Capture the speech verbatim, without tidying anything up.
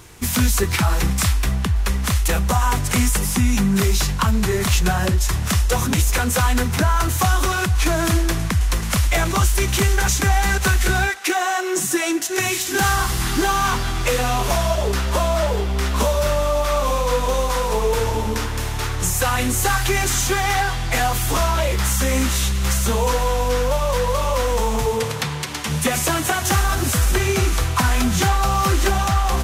Die Füße kalt, der Bart ist ziemlich angeknallt. Doch nichts kann seinen Plan verrücken. Er muss die Kinder schnell beglücken. Singt nicht la, la, er ho, ho, ho. Sein Sack ist schwer, er freut sich so. Der Santa tanzt wie ein Yo-Yo.